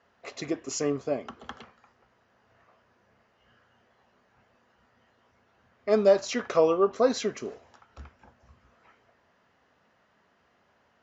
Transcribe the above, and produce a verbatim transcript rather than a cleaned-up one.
to get the same thing. And that's your color replacer tool.